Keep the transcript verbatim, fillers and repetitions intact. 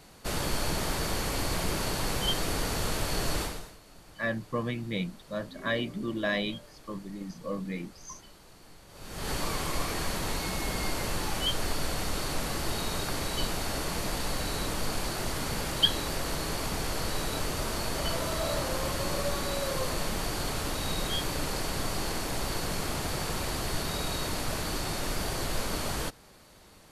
And proving baked, but I do like strawberries or grapes.